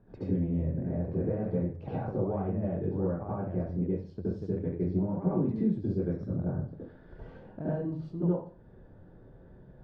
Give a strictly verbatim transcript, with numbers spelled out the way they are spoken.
tuning in. And they have to cast a wide net is where a podcast can get specific as you want, probably too specific sometimes. And not